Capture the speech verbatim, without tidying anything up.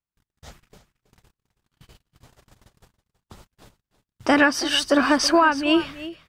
Teraz już trochę słabiej.